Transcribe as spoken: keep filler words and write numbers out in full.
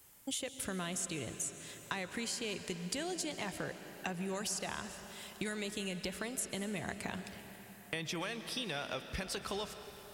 For my students, I appreciate the diligent effort of your staff. You are making a difference in America. And Joanne Kina of Pensacola